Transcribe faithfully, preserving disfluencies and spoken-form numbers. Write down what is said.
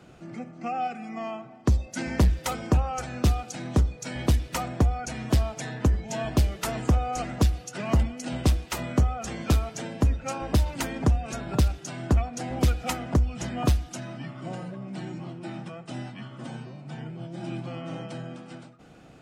Татарина, ты татарина, ты татарина, и благо кому надо, никому не надо, кому это нужно, никому не нужно, никому не нужно.